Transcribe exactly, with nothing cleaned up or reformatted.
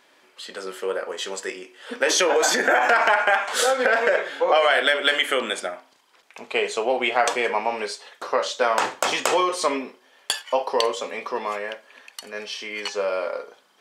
She doesn't feel that way. She wants to eat. Let's show what she... Alright, let, let me film this now. Okay, so what we have here, my mum is crushed down. She's boiled some okra, some nkrumah, yeah? And then she's uh,